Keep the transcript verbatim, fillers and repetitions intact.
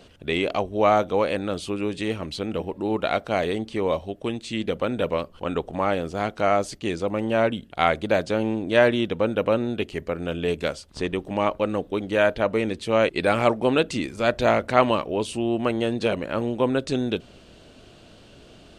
da yi ahuwa ga wayannan sojoji hamsin da hudu da aka yankewa hukunci daban-daban wanda kuma yanzu haka suke zaman yari a gidajen yari daban-daban da ke birnin Lagos. Sai dai kuma wannan kungiya ta bayyana cewa idan har gwamnati za ta kama wasu manyan jami'an gwamnatin da